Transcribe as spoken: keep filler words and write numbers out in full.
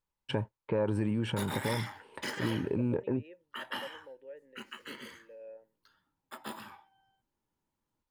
كريزوليوشن، انت فاهم. ال ال هو ال ليه بيختار الموضوع ان ال ال